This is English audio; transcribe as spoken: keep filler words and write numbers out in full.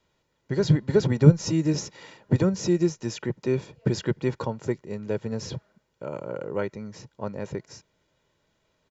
Because we because we don't see this we don't see this descriptive prescriptive conflict in Levinas' uh, writings on ethics.